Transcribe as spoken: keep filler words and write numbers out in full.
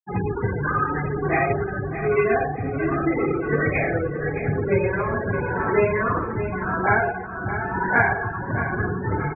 Down, down, up, up.